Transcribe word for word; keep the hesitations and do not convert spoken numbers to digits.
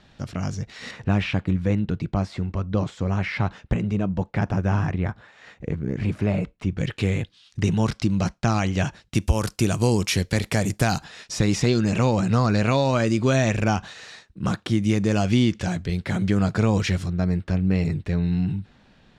la frase, lascia che il vento ti passi un po' addosso, lascia, prendi una boccata d'aria, eh, rifletti, perché dei morti in battaglia ti porti la voce, per carità, sei, sei un eroe, no? L'eroe di guerra, ma chi diede la vita ebbe in cambio una croce, fondamentalmente, un